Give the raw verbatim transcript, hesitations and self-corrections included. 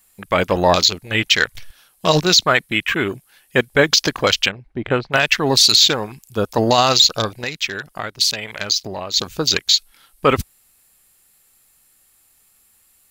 by the laws of nature. While this might be true, it begs the question because naturalists assume that the laws of nature are the same as the laws of physics. But of